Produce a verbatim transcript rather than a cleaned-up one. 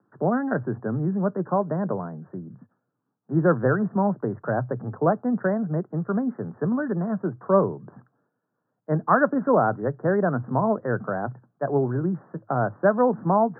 exploring our system using what they call dandelion seeds. These are very small spacecraft that can collect and transmit information, similar to NASA's probes. An artificial object carried on a small aircraft that will release uh, several small